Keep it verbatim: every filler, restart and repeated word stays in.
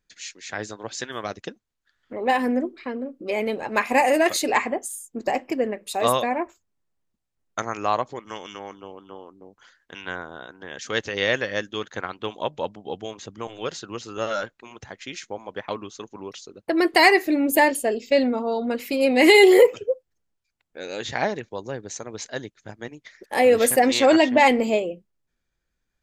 مش مش عايزه نروح سينما بعد كده؟ لا هنروح هنروح يعني، ما احرقلكش الاحداث، متأكد انك مش عايز اه، تعرف؟ انا اللي اعرفه انه انه انه انه انه ان ان شويه عيال عيال دول كان عندهم اب ابو ابوهم ساب لهم ورث، الورث ده كمية حشيش، فهم بيحاولوا يصرفوا الورث ده. طب ما انت عارف المسلسل الفيلم اهو، امال في ايه مالك؟ مش عارف والله، بس انا بسألك فاهماني. ايوه بس علشان انا مش ايه؟ هقول لك عشان بقى النهاية.